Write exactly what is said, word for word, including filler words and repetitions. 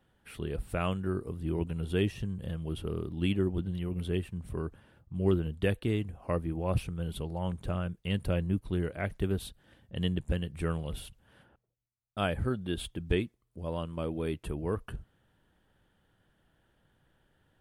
actually a founder of the organization and was a leader within the organization for more than a decade. Harvey Wasserman is a longtime anti-nuclear activist and independent journalist. I heard this debate while on my way to work.